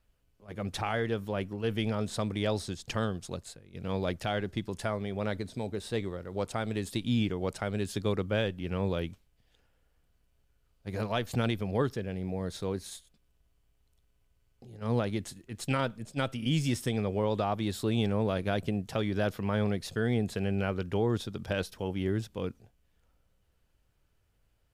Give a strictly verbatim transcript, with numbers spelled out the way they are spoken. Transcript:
Like, I'm tired of, like, living on somebody else's terms, let's say, you know, like, tired of people telling me when I can smoke a cigarette or what time it is to eat or what time it is to go to bed, you know, like, like, life's not even worth it anymore. So it's, you know, like, it's, it's not, it's not the easiest thing in the world, obviously, you know, like, I can tell you that from my own experience and in and out of the doors for the past twelve years, but